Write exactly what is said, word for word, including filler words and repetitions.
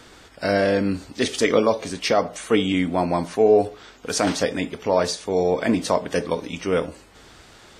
Um, this particular lock is a Chubb three U one one four, but the same technique applies for any type of deadlock that you drill.